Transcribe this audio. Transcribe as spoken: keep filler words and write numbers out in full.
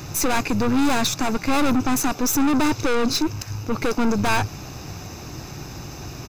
Esse ar aqui do riacho tava querendo passar por cima da ponte, porque quando dá